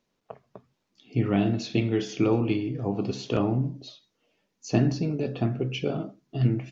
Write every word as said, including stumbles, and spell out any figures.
He ran his fingers slowly over the stones, sensing their temperature and